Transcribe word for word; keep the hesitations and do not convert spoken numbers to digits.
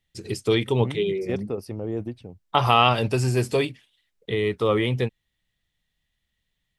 Estoy como Mm, que, cierto, sí me habías dicho. ajá, entonces estoy eh, todavía intentando